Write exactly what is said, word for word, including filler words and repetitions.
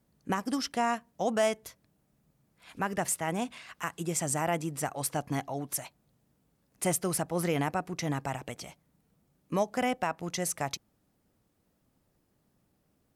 Magduška, obed. Magda vstane a ide sa zaradiť za ostatné ovce. Cestou sa pozrie na papuče na parapete. Mokré papuče z kači.